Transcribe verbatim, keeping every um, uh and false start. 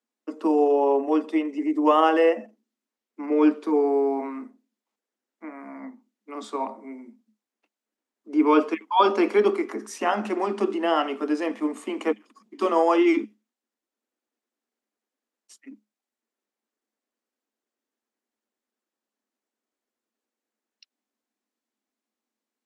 molto, molto individuale, molto, mh, non so, mh, di volta in volta, e credo che che sia anche molto dinamico. Ad esempio, un film che abbiamo scritto noi. Sì.